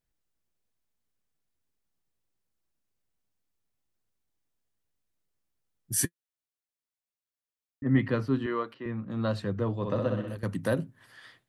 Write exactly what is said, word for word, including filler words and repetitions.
Sí, en mi caso yo aquí en, en la ciudad de Bogotá, también la capital.